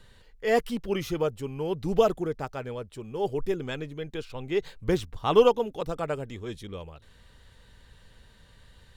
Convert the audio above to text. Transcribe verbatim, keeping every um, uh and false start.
একই পরিষেবার জন্য দু'বার করে টাকা নেওয়ার জন্য হোটেল ম্যানেজমেন্টের সঙ্গে বেশ ভালোরকম কথা কাটাকাটি হয়েছিল আমার।